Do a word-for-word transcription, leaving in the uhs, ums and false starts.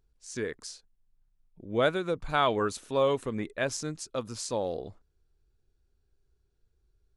six. Whether the powers flow from the essence of the soul.